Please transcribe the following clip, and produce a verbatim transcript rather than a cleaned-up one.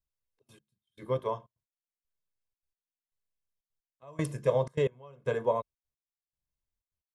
Tu tu sais quoi, toi? Ah oui, t'étais rentré et moi, on est allé boire un